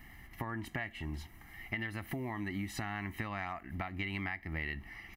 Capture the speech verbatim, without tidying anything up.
for inspections. And there's a form that you sign and fill out about getting them activated.